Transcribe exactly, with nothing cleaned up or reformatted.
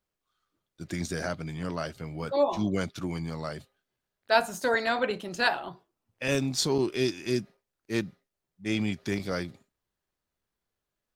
the things that happened in your life and what cool. you went through in your life. That's a story nobody can tell. And so it it it made me think, like,